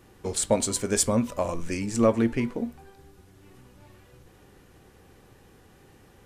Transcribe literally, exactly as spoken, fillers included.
Sponsors for this month are these lovely people.